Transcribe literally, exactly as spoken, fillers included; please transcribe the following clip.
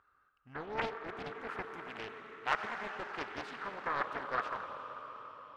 নোংরার অতিরিক্ত শক্তি দিলে মাটির বিপক্ষে বেশি ক্ষমতা অর্জন করা সম্ভব।